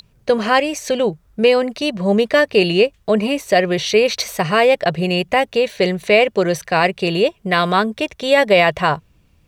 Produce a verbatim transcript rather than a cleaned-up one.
तुम्हारी सुलु में उनकी भूमिका के लिए उन्हें सर्वश्रेष्ठ सहायक अभिनेता के फिल्मफेयर पुरस्कार के लिए नामांकित किया गया था।